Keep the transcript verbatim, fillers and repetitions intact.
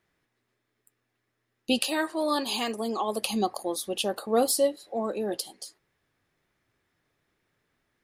Be careful on handling all the chemicals which are corrosive or irritant.